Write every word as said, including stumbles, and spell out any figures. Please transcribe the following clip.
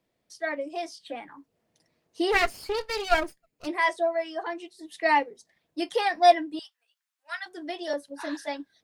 started his channel. He has two videos and has already one hundred subscribers. You can't let him beat me. One of the videos was him saying,